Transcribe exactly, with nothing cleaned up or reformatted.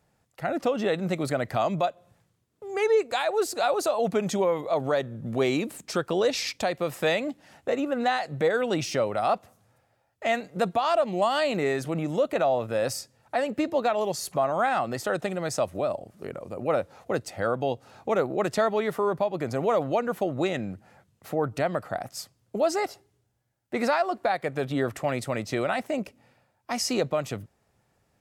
Kind of told you I didn't think it was going to come, but maybe I was I was open to a, a red wave, trickle-ish type of thing, that even that barely showed up. And the bottom line is, when you look at all of this, I think people got a little spun around. They started thinking to myself, well, you know, what a what a terrible what a what a terrible year for Republicans, and what a wonderful win for Democrats. Was it? Because I look back at the year of twenty twenty-two and I think I see a bunch of